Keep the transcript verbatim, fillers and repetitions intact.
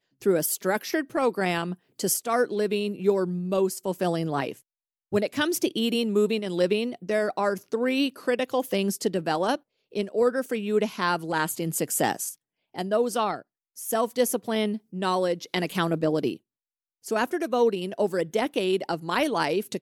through a structured program to start living your most fulfilling life. When it comes to eating, moving, and living, there are three critical things to develop in order for you to have lasting success. And those are self-discipline, knowledge, and accountability. So after devoting over a decade of my life to